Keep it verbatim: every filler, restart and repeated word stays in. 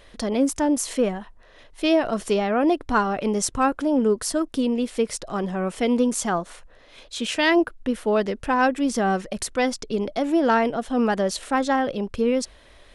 An instant's fear. Fear of the ironic power in the sparkling look so keenly fixed on her offending self. She shrank before the proud reserve expressed in every line of her mother's fragile, imperious